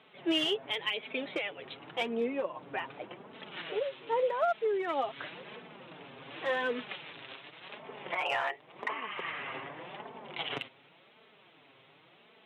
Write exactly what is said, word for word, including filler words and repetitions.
Me, an ice cream sandwich, and New York rag. I love New York. Um, hang on.